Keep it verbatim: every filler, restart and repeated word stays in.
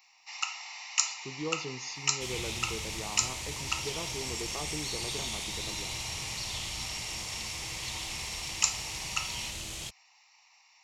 Studioso insigne della lingua italiana, è considerato uno dei padri della grammatica italiana.